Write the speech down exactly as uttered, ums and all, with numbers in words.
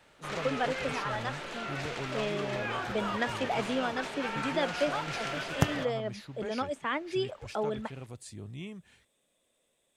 بكون باركز على نفسي بنفسي القديمة ونفسي الجديدة، بس أشوف إيه اللي ناقص عندي أو المحتاج